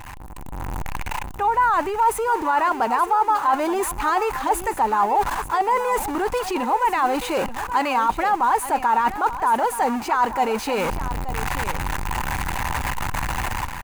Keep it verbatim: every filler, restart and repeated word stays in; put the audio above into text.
ટોડા આદિવાસીઓ દ્વારા બનાવવામાં આવેલી સ્થાનિક હસ્તકલાઓ અનન્ય સ્મૃતિ ચિહ્નો બનાવે છે અને આપણામાં સકારાત્મકતાનો સંચાર કરે છે.